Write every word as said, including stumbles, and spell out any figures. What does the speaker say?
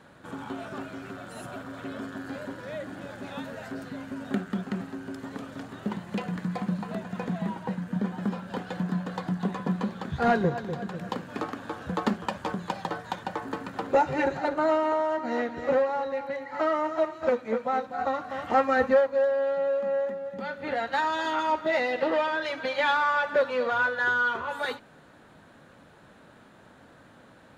Alo Bahir kanam Hindro alimin Untuk iman Ama joge Bahir kanam Hindro alimin Untuk iman Ama